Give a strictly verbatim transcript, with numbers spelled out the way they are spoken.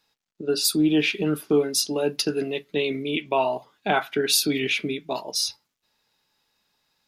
The Swedish influence led to the nickname "meatball", after Swedish meatballs.